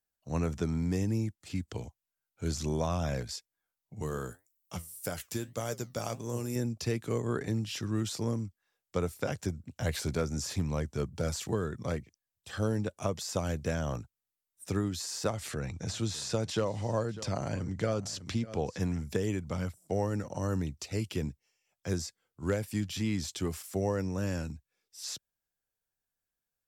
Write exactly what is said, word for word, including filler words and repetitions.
one of the many people whose lives were affected by the Babylonian takeover in Jerusalem, but affected actually doesn't seem like the best word, like turned upside down through suffering. This was such a hard time. God's people invaded by a foreign army, taken as refugees to a foreign land.